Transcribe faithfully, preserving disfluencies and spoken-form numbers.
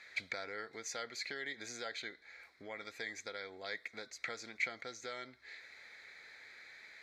better with cybersecurity. This is actually one of the things that I like that President Trump has done.